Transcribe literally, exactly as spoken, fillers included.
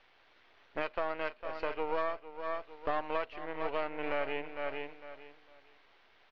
Mətanət Əsədova, Damla kimi müğənnilərin